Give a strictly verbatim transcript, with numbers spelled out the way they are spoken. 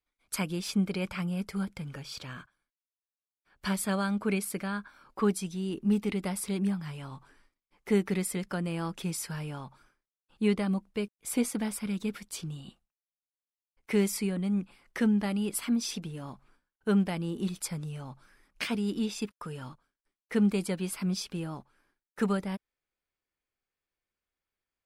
자기 신들의 당에 두었던 것이라. 바사왕 고레스가 고직이 미드르닷을 명하여 그 그릇을 꺼내어 계수하여 유다 목백 세스바살에게 붙이니 그 수요는 금반이 삼십이요 은반이 일천이요 칼이 이십구요 금대접이 삼십이요 그보다